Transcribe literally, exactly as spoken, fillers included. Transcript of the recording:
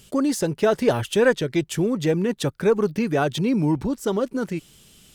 લોકોની સંખ્યાથી આશ્ચર્યચકિત છું, જેમને ચક્રવૃદ્ધિ વ્યાજની મૂળભૂત સમજ નથી.